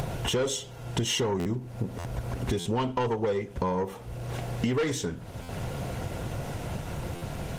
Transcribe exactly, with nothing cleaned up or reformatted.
just to show you this one other way of erasing.